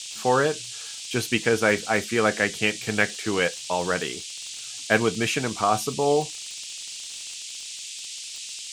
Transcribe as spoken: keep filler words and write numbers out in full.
for it, just because I, I feel like I can't connect to it already. And with Mission Impossible,